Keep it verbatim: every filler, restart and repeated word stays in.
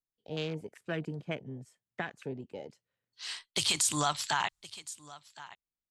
is Exploding Kittens. That's really good. The kids love that. The kids love that.